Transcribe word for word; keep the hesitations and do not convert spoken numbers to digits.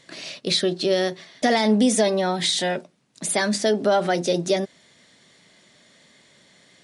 És hogy uh, talán bizonyos uh, szemszögből, vagy egy ilyen